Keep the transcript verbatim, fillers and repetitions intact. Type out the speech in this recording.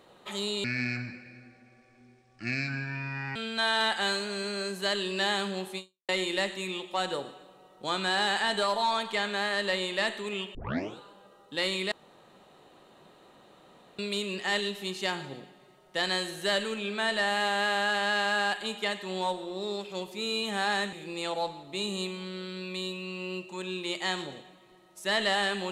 إنا أنزلناه في ليلة القدر وما أدراك ما ليلة القدر ليلة من ألف شهر تنزل الملائكة والروح فيها بإذن ربهم من كل أمر سلام